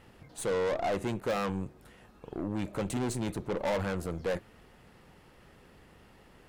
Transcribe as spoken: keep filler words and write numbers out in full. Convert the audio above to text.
So I think um, we continuously need to put all hands on deck.